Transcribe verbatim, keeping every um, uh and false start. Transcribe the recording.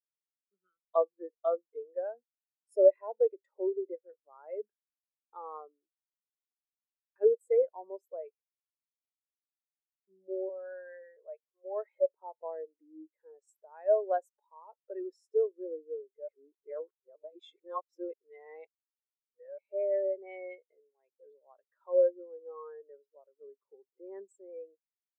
mm-hmm. of the of Dinga, so it had like a totally different vibe. Um, I would say almost like more like more hip hop R and B kind of style, less pop, but it was still really really good. There, there's hair in it, and like there's a lot of color going on. There was a lot of really cool dancing.